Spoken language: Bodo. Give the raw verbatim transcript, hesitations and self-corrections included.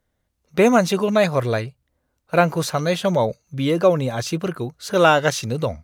बे मानसिखौ नायहरलाय। रांखौ सान्नाय समाव बियो गावनि आसिफोरखौ सोलागासिनो दं।